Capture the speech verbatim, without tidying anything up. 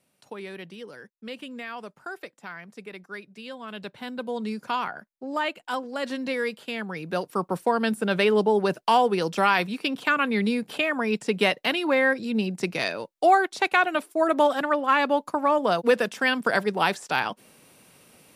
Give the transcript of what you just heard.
Toyota dealer, making now the perfect time to get a great deal on a dependable new car. Like a legendary Camry built for performance and available with all-wheel drive, you can count on your new Camry to get anywhere you need to go. Or check out an affordable and reliable Corolla with a trim for every lifestyle.